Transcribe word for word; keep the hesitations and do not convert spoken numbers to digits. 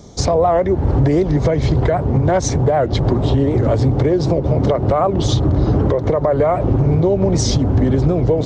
O salário dele vai ficar na cidade, porque as empresas vão contratá-los para trabalhar no município. Eles não vão